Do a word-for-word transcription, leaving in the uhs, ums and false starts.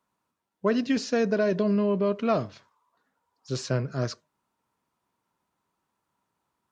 “Why did you say that I don't know about love?” the Sun asked.